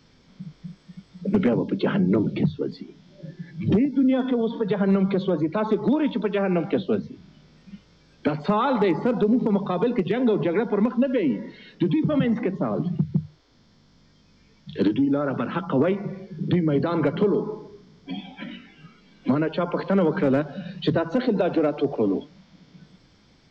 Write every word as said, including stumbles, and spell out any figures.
نو بیا به په جهنم کې سوځي دې دنیا کې اوس په جهنم کې سوځي تاسې ګورئ چې په جهنم کې سوځي دا سال دی سر د موږ په مقابل کې جنګ او جګړه پر مخ نه بیایي د دوی په منځ کې سال دی د دوی لاره برحقه وای دوی میدان ګټلو ما نه چا پوښتنه وکړله چې دا څه خل دا جرأت وکړلو